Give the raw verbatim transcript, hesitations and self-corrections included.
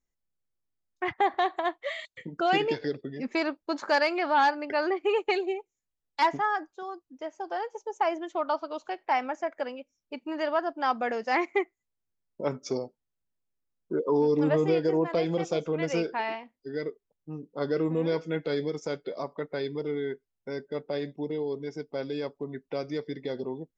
कोई फिर क्या करोगे? नहीं, फिर कुछ करेंगे बाहर निकलने के लिए। ऐसा जो जैसा होता है ना जिसमें साइज में छोटा हो सके, उसका एक टाइमर सेट करेंगे, इतनी देर बाद अपने आप बड़े हो जाए। अच्छा। और वैसे उन्होंने ये अगर चीज वो मैंने टाइमर सिर्फ सेट होने उसमें से, देखा है। अगर हम्म, अगर उन्होंने हम्म। अपने टाइमर सेट, आपका टाइमर का टाइम पूरे होने से पहले ही आपको निपटा दिया, फिर क्या करोगे?